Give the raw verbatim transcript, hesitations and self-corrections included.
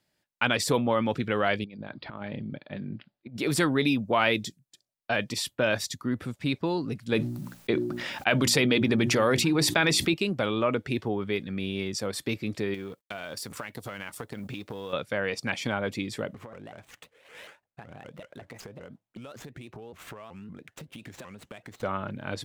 And I saw more and more people arriving in that time. And it was a really wide, uh, dispersed group of people. Like, like it, I would say maybe the majority was Spanish speaking, but a lot of people were Vietnamese. I was speaking to uh, some Francophone African people of various nationalities right before I left. Uh, like I said, there are lots of people from like, Tajikistan, Uzbekistan,